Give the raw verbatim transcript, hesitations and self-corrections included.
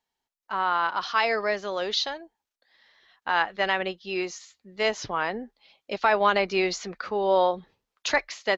uh, a higher resolution, uh, then I'm going to use this one. If I want to do some cool tricks that